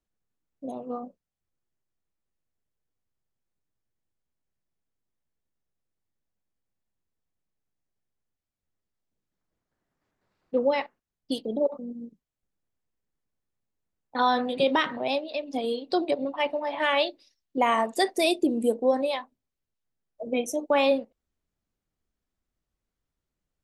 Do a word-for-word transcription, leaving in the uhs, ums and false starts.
Dạ vâng. Đúng rồi ạ. Thì cái đợt ờ, những cái bạn của em ý, em thấy tốt nghiệp năm hai không hai hai ấy, là rất dễ tìm việc luôn ấy ạ. Về sức quen